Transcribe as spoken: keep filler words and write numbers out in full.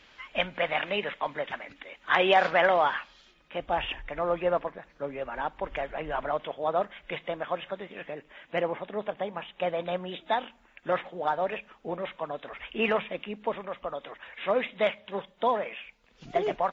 empedernidos completamente. Ahí Arbeloa, ¿qué pasa? ¿Que no lo lleva? Porque lo llevará porque habrá otro jugador que esté en mejores condiciones que él. Pero vosotros lo tratáis más que de enemistar los jugadores unos con otros y los equipos unos con otros. Sois destructores del deporte.